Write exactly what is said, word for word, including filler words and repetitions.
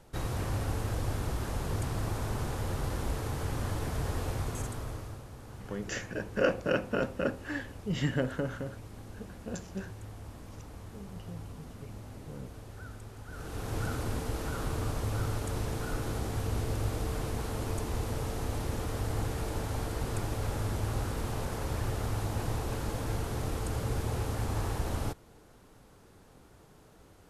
Point. Yeah.